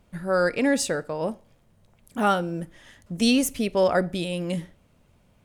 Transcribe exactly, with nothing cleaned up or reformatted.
her inner circle, um, these people are being